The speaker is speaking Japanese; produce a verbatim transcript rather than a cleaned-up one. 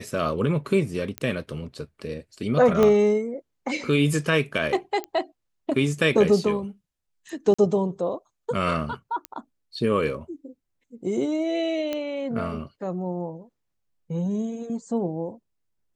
さ、俺もクイズやりたいなと思っちゃって、ちょっと今かあらげクイズ大会、クイズ大ー、ド会しよドドン、ドドドンと。う。うん。しようよ。ええー、なんうん。かもう、ええー、そう